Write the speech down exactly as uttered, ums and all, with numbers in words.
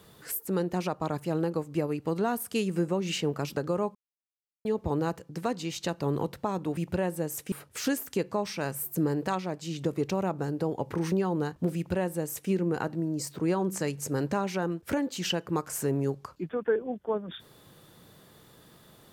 Z cmentarza parafialnego w Białej Podlaskiej wywozi się każdego roku ponad dwadzieścia ton odpadów i prezes F I F. Wszystkie kosze z cmentarza dziś do wieczora będą opróżnione, mówi prezes firmy administrującej cmentarzem Franciszek Maksymiuk. I tutaj ukłon